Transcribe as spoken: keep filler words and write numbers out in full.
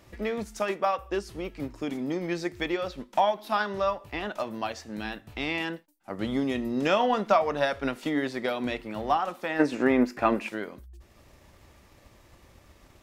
News to tell you about this week, including new music videos from All Time Low and Of Mice and Men, and a reunion no one thought would happen a few years ago, making a lot of fans' dreams come true.